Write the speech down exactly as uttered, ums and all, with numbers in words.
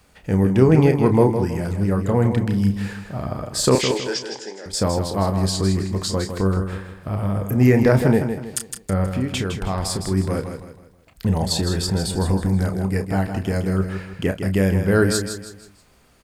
And we're doing it remotely as we are going to be uh, social distancing ourselves, obviously, it looks like for uh, in the indefinite uh, future, possibly, but in all seriousness, we're hoping that we'll get back together, get again, very